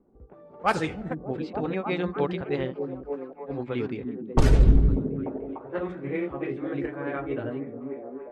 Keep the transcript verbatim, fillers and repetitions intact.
बात सही है। मूंगफली तो वही होती है जो हम रोटी खाते हैं, वो मूंगफली होती है।